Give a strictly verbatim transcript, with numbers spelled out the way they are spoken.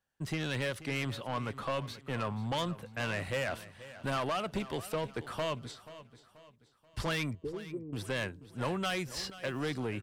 seventeen and a half games on the Cubs in a month and a half. Now, a lot of people felt the Cubs playing games then. No nights at Wrigley.